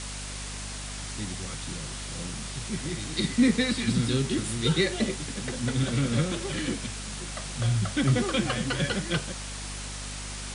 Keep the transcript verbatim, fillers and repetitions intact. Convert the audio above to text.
This nigga brought you on the phone. Still trust me.